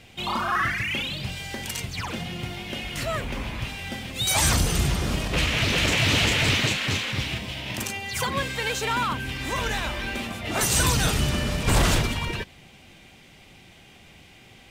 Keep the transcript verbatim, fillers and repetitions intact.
Someone finish it off! Throw down! Persona!